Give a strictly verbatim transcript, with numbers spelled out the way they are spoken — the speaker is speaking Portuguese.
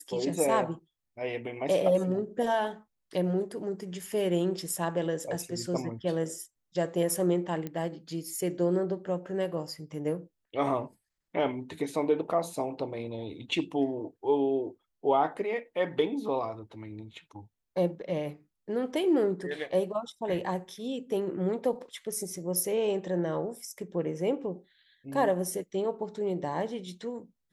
Pois queixas, é. sabe? Aí é bem mais É, é fácil, né? muita, é muito, muito diferente, sabe? Elas, as Facilita pessoas aqui, muito. elas já têm essa mentalidade de ser dona do próprio negócio, entendeu? Aham. É, muita questão da educação também, né? E, tipo, o, o Acre é, é bem isolado também, né? Tipo, É, é, não tem muito. ele é... É igual eu te falei, aqui tem muita, op- tipo assim, se você entra na U F S C, por exemplo, cara, Uhum. você tem a oportunidade de tu